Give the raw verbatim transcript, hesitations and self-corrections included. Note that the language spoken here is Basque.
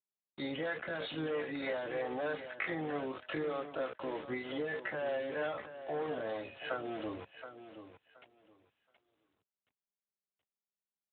Irakasleriaren azken urteotako bilakaera ona izan du.